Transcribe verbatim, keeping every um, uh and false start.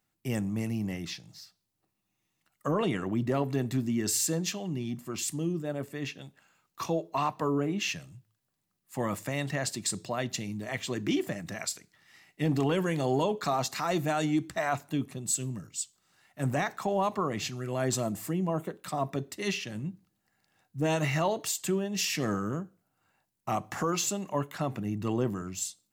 in many nations. Earlier, we delved into the essential need for smooth and efficient cooperation for a fantastic supply chain to actually be fantastic in delivering a low-cost, high-value path to consumers. And that cooperation relies on free market competition that helps to ensure a person or company delivers